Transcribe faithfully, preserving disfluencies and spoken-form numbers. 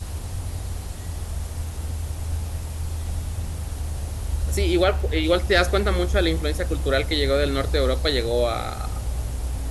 Sí, igual, igual te das cuenta mucho de la influencia cultural que llegó del norte de Europa, llegó a,